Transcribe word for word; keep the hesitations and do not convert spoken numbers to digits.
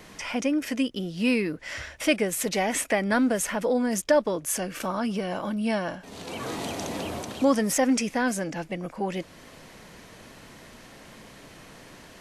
heading for the E U. Figures suggest their numbers have almost doubled so far year on year. More than seventy thousand have been recorded.